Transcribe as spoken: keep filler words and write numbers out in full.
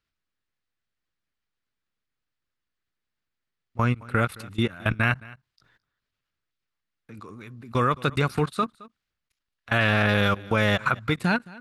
ماينكرافت دي انا ج- جربت اديها فرصة، آه وحبيتها.